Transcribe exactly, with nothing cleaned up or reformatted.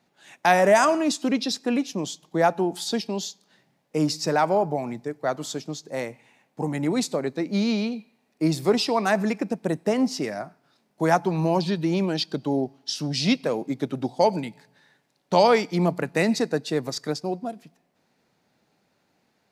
а е реална историческа личност, която всъщност е изцелявала болните, която всъщност е променила историята и е извършила най-великата претенция, която може да имаш като служител и като духовник. Той има претенцията, че е възкръснал от мъртвите.